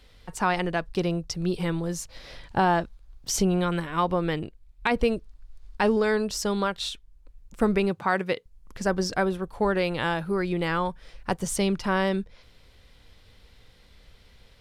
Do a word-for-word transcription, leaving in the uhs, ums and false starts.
That's how I ended up getting to meet him, was uh, singing on the album. And I think I learned so much from being a part of it, because I was I was recording uh, Who Are You Now at the same time.